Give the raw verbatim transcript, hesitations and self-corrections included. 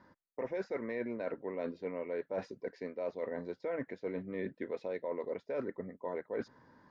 Professor Milner-Kullandi sõnul lõi päästjateks siin taas organisatsioonid, kes olid nüüd juba Saiga olukorrast teadlikud ning kohalik valitsus